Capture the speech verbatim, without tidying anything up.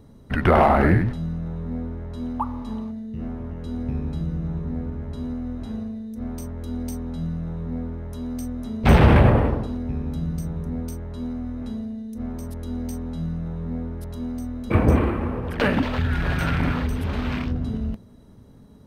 To die?